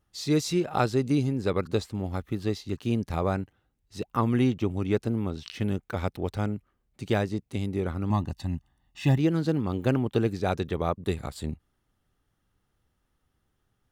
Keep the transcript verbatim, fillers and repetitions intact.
سیٲسی آزٲدی ہٕنٛدۍ زبردست محٲفظ ٲسۍ یقین تھاوان زِ عملی جمہوٗرِیَتن منٛز چھِنہٕ قحط وۄتھان تِکیٛازِ تِہنٛدِ رہنُما گژھَن شہریَن ہٕنٛزن منگن مُتعلق زِیٛادٕ جواب دہ آسٕنۍ۔